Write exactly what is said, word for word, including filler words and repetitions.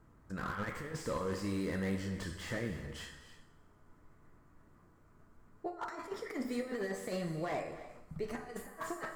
an anarchist, or is he an agent of change? Well, I think you can view it the same way, because that's what